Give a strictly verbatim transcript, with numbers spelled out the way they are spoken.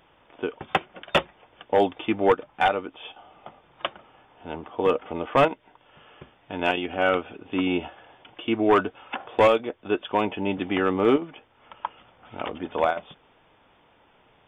the old keyboard out of its, and then pull it up from the front. And now you have the keyboard plug that's going to need to be removed. That would be the last